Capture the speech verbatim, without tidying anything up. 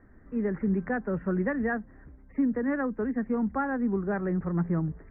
y del sindicato Solidaridad sin tener autorización para divulgar la información.